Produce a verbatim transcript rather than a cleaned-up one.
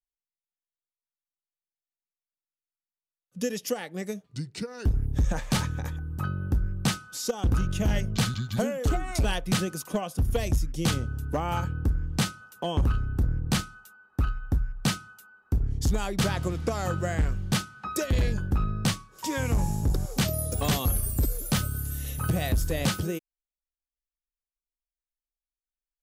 Did his track, nigga. D K. What's up, D K? Hey, slap these niggas across the face again, right? Uh. So now we back on the third round. Dang. Get him. Uh. Pass that, please.